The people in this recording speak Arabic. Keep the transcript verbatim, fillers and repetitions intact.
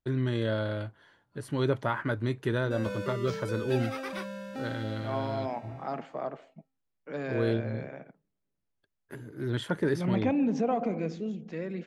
فيلم آه، اسمه ايه ده بتاع احمد مكي ده لما كان طالع بدور حزلقوم. آه، اه، عارف عارف. آه ومش فاكر اسمه لما ايه. كان زرعه كجاسوس بتالي